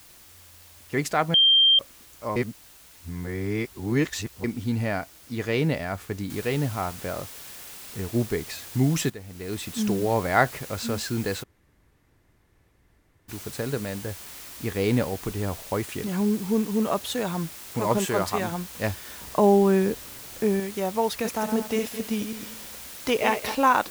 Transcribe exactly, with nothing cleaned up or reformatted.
Kan vi ikke starte med og med hvem hende her Irene er, fordi Irene har været øh, Rubeks muse, da han lavede sit store mm. værk, og så mm. siden da så du fortalte, Amanda, Irene over på det her højfjeld. Ja, hun, hun, hun opsøger ham. Hun opsøger ham. ham. Ja. Og øh, øh, ja, hvor skal jeg starte med det? Fordi det er klart